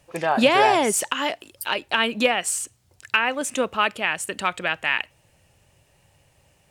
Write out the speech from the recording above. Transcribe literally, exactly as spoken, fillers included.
Not yes, I, I, I, yes, I listened to a podcast that talked about that.